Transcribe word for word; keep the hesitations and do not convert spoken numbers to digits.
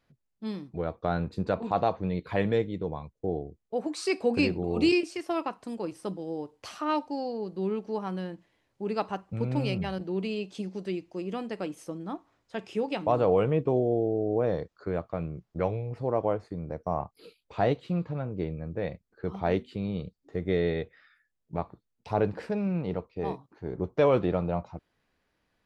응. 뭐 약간 진짜 어, 바다 분위기, 갈매기도 많고, 어, 혹시 거기 그리고, 놀이시설 같은 거 있어? 뭐 타고 놀고 하는 우리가 바- 보통 음, 얘기하는 놀이기구도 있고 이런 데가 있었나? 잘 기억이 안 맞아. 나네. 월미도에 그 약간 명소라고 할 수 있는 데가 바이킹 타는 게 있는데, 그 아, 바이킹이 되게 막 다른 큰 이렇게 어, 그 롯데월드 이런 데랑